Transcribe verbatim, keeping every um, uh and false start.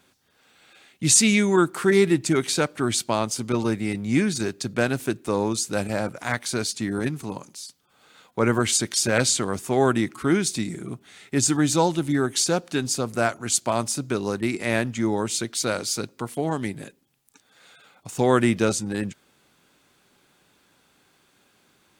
You see, you were created to accept a responsibility and use it to benefit those that have access to your influence. Whatever success or authority accrues to you is the result of your acceptance of that responsibility and your success at performing it. Authority doesn't